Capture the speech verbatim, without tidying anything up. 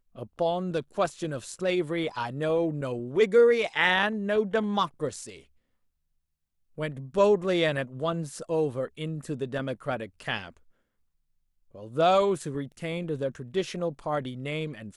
Upon the question of slavery, I know no Whiggery and no democracy. Went boldly and at once over into the Democratic camp, while those who retained their traditional party name and